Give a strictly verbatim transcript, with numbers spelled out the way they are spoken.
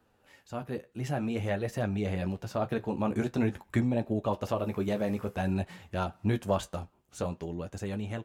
Saakeli lisää miehiä ja lisää miehiä, mutta saakeli, kun mä oon yrittänyt nyt kymmenen kuukautta saada niin jäveä niin tänne, ja nyt vasta se on tullut, että se ei ole niin helppo.